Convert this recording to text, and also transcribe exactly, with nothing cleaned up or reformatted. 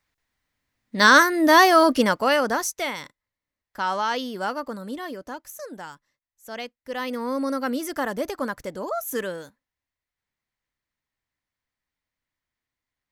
なんだい大きな声を出して。かわいい我が子の未来を託すんだ。それっくらいの大物が自ら出てこなくてどうする。